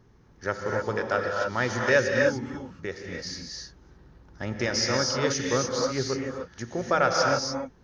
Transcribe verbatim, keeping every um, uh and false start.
Já foram coletados mais de dez mil perfis. A intenção é que este banco sirva de comparação